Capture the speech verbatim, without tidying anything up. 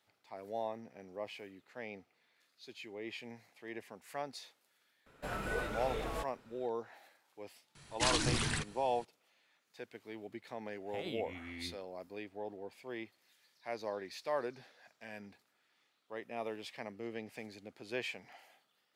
Taiwan and Russia-Ukraine situation, three different fronts, multi-front war with a lot of nations involved, typically will become a world hey. war. So I believe World War Three has already started, and right now they're just kind of moving things into position.